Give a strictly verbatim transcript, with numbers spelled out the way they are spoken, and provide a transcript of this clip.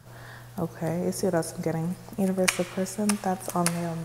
Okay, let's see what else I'm getting. Universal person, that's on the um,